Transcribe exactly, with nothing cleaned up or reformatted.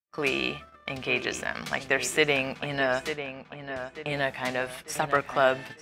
directly engages them. Like they're sitting in a, sitting in a, in a kind of supper club